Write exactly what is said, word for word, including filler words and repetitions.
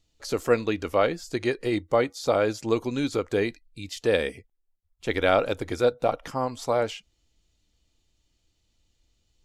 It's a friendly device to get a bite-sized local news update each day. Check it out at the gazette dot com slash